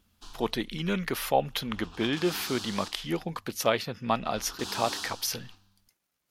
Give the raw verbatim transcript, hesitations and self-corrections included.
Proteinen geformten Gebilde für die Markierung bezeichnet man als Retardkapseln.